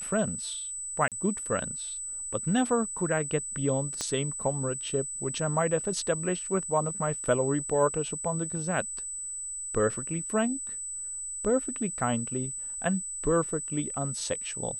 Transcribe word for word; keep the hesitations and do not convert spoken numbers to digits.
friends, quite good friends, but never could I get beyond the same comradeship which I might have established with one of my fellow reporters upon the Gazette. Perfectly frank, perfectly kindly, and perfectly unsexual.